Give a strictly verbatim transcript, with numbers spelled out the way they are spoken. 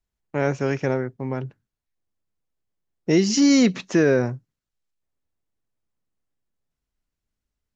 Ouais, c'est vrai qu'elle avait pas mal. Égypte!